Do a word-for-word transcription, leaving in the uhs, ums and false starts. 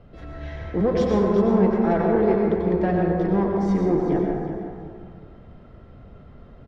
Вот что он думает о роли документального кино сегодня.